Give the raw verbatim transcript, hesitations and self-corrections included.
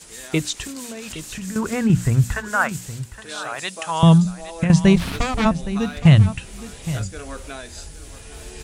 It's too late to do anything tonight, decided Tom as they threw up the tent. That's gonna work nice.